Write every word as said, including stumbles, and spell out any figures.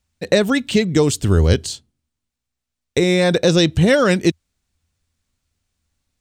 Every kid goes through it. And as a parent, it